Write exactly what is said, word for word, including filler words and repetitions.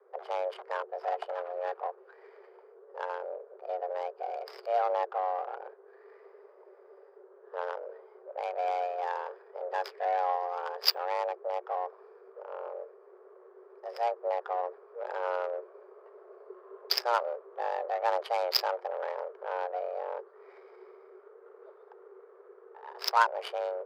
a change composition of the nickel. Um, either make a steel nickel or um, maybe a uh, industrial uh, ceramic nickel, um, a zinc nickel, um, something. Uh, they're going to change something around. Uh, the uh, uh, slot machine